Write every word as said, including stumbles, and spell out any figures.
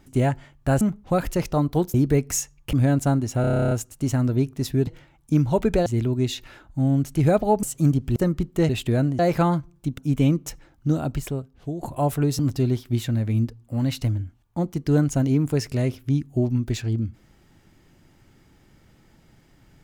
der, das horcht euch dann trotz Playbacks hören sind, das heißt, die sind unterwegs, das würde im Hobbybereich, sehr logisch. Und die Hörproben in die Blätter bitte stören. Ich kann die Ident nur ein bisschen hoch auflösen, natürlich, wie schon erwähnt, ohne Stimmen. Und die Touren sind ebenfalls gleich wie oben beschrieben.